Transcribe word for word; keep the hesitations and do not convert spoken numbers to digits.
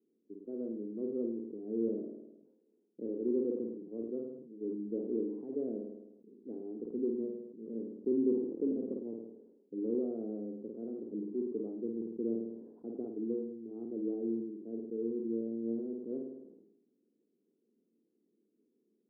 فعلا النظرة المجتمعية آه، غريبة جدا في الحوار ده. وال- والحاجة يعني عند كل الناس، آه، كل كل حتة في مصر، اللي هو انت فعلا مخلفوش تبقى عندهم مشكلة، حد عامل لهم عمل يعين مش عارف ايه يا- يا- كلام